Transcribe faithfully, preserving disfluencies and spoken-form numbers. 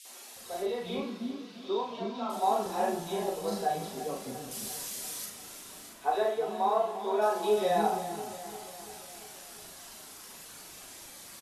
पहले दो मिनट का मौन धारण किए तो बहुत सारी चीजों की अगर ये मौन तोड़ा नहीं गया